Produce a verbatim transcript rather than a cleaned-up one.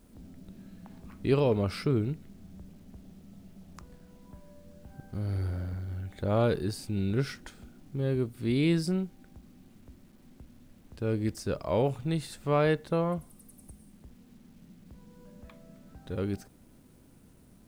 Wäre auch mal schön. Äh, da ist nichts mehr gewesen. Da geht es ja auch nicht weiter. Da geht's.